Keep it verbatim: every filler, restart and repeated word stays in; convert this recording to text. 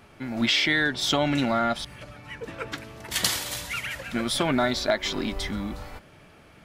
We shared so many laughs. It was so nice actually to